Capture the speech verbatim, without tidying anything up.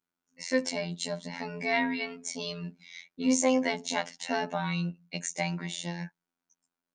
footage of the Hungarian team using the jet turbine extinguisher.